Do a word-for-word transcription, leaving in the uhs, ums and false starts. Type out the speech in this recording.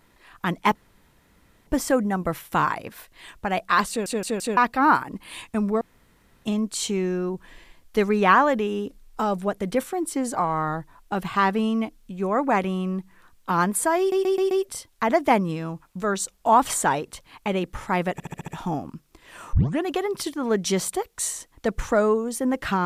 on episode number five. But I asked her to back on and work into the reality of what the differences are of having your wedding on-site at a venue versus off-site at a private home. We're going to get into the logistics, the pros and the cons